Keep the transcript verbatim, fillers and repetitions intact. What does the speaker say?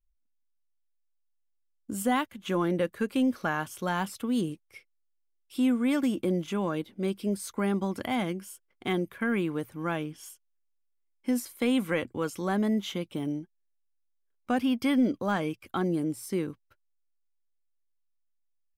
Zach joined a cooking class last week. He really enjoyed making scrambled eggs and curry with rice. His favorite was lemon chicken, but he didn't like onion soup.